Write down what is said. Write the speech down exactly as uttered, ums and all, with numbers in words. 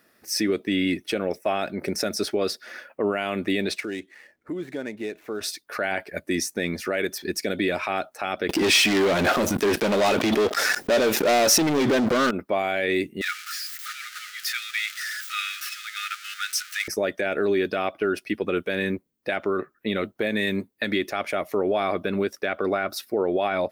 see what the general thought and consensus was around the industry. Who's going to get first crack at these things, right? It's it's going to be a hot topic issue. I know that there's been a lot of people that have uh, seemingly been burned by, you know, utility of holding on to moments and things like that. Early adopters, people that have been in Dapper, you know, been in N B A Top Shot for a while, have been with Dapper Labs for a while.